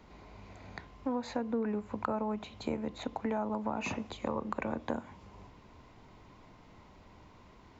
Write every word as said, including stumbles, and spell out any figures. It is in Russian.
во саду ли в огороде девица гуляла ваше дело города